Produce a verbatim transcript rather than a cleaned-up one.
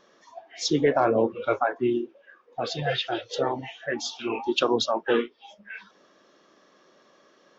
司機大佬唔該快啲，頭先喺長洲平時路跌咗部手機